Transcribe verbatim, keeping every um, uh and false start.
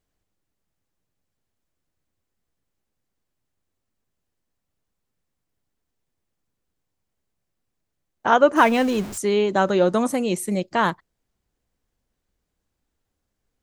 나도 당연히 있지. 나도 여동생이 있으니까